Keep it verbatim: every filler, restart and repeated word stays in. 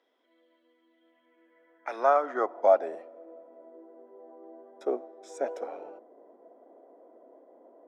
Allow your body to settle.